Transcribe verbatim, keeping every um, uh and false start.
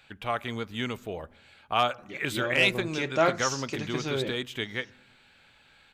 You're talking with Unifor. Uh, is there anything that, that the government can do at this stage to get...